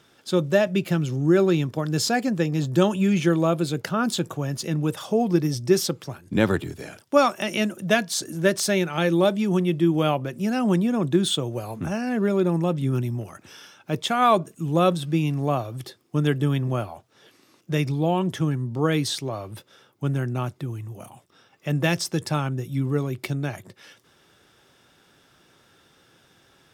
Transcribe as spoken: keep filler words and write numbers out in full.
So that becomes really important. The second thing is don't use your love as a consequence and withhold it as discipline. Never do that. Well, and that's that's saying, I love you when you do well, but you know, when you don't do so well, hmm. I really don't love you anymore. A child loves being loved when they're doing well. They long to embrace love when they're not doing well. And that's the time that you really connect.